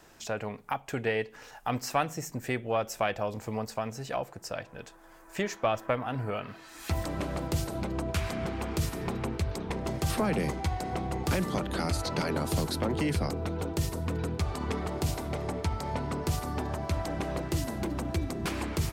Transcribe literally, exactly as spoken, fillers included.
Veranstaltung Up to Date am zwanzigsten Februar zweitausendfünfundzwanzig aufgezeichnet. Viel Spaß beim Anhören. Friday, ein Podcast deiner Volksbank Jever.